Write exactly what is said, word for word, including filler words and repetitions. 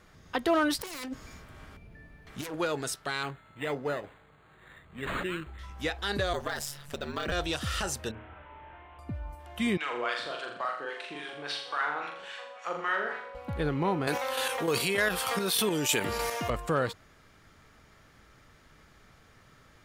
I don't understand. You will, Miss Brown. You will. You see, you're under arrest for the murder of your husband. Do you know why Sergeant Barker accused Miss Brown of murder? In a moment, we'll hear the solution. But first,